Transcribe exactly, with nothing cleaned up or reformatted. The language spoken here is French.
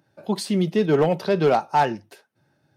À proximité de l'entrée de la halte.